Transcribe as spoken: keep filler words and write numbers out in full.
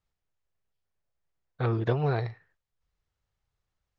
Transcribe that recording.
Ừ đúng rồi.